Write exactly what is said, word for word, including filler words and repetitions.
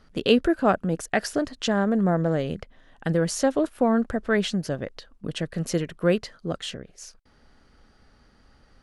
The apricot makes excellent jam and marmalade, and there are several foreign preparations of it, which are considered great luxuries.